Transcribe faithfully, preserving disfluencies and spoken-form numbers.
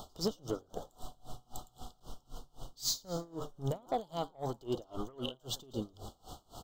position variable. So now that I have all the data, I'm really interested in